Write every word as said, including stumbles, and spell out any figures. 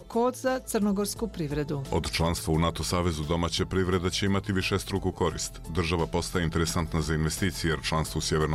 kod za crnogorsku privredu. Od članstva u NATO savezu domaća privreda će imati višestruku korist. Država postaje interesantna za investicije jer članstvo u Sjevernoj